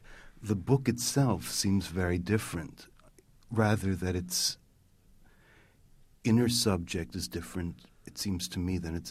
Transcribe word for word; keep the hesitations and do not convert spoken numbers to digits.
The book itself seems very different, rather that its inner subject is different, it seems to me, than its